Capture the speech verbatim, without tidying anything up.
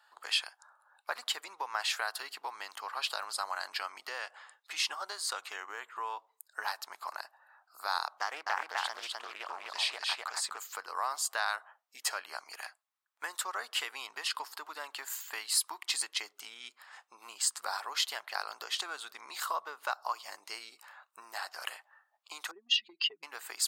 بشه. ولی کوین با مشورتایی که با منتورهاش در اون زمان انجام میده پیشنهاد زاکربرگ رو رد میکنه و برای برداشتن یک دوره آموزشی عکاسی به فلورانس در ایتالیا میره. منتورای کوین بهش گفته بودن که فیسبوک چیز جدی نیست و رشدی هم که الان داشته به زودی میخوابه و آینده‌ای نداره. اینطوری میشه که کوین به فیسبوک